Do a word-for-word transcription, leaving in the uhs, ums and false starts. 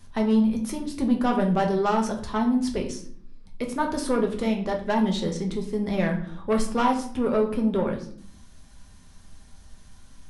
I mean, it seems to be governed by the laws of time and space. It's not the sort of thing that vanishes into thin air or slides through oaken doors.